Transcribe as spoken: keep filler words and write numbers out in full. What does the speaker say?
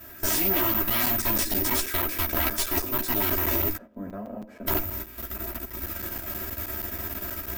Zero high-intensity discharge headlights with autoload aid were not optional.